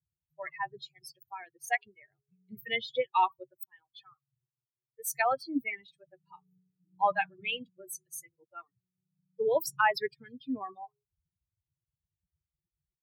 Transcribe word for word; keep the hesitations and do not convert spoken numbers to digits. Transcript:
before it had the chance to fire the second arrow, and finished it off with a final chomp. The skeleton vanished with a puff. All that remained was a single bone. The wolf's eyes returned to normal